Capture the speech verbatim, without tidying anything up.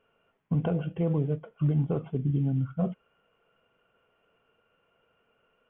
Он также требует от Организации Объединенных Наций